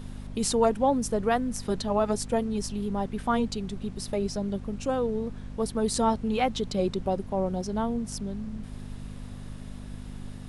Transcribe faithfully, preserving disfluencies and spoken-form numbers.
He saw at once that Ransford, however strenuously he might be fighting to keep his face under control, was most certainly agitated by the coroner's announcement.